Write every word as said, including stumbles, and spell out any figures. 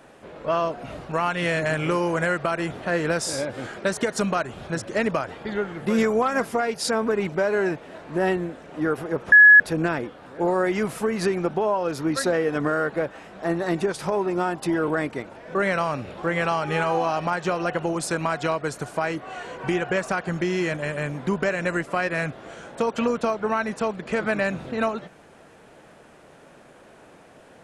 Well, Ronnie and Lou and everybody, hey, let's let's get somebody. Let's get anybody. Do you want to fight somebody better than your, your tonight? Or are you freezing the ball, as we say in America, and, and just holding on to your ranking? Bring it on. Bring it on. You know, uh, my job, like I've always said, my job is to fight, be the best I can be, and, and, and do better in every fight. And talk to Lou, talk to Ronnie, talk to Kevin, and, you know,